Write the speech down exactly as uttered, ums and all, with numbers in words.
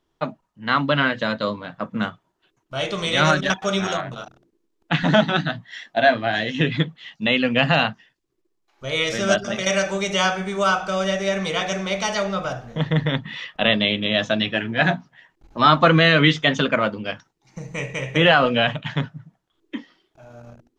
अब नाम बनाना चाहता हूँ मैं अपना। भाई तो मेरे जहाँ घर में आपको नहीं जहाँ बुलाऊंगा। अरे भाई नहीं लूंगा। भाई कोई ऐसे बात मतलब नहीं। पैर रखोगे जहाँ पे भी वो आपका हो जाए तो यार मेरा घर मैं कहाँ जाऊंगा बाद में। अरे नहीं नहीं, ऐसा नहीं करूंगा। वहां पर मैं विश कैंसिल करवा दूंगा, फिर आऊंगा।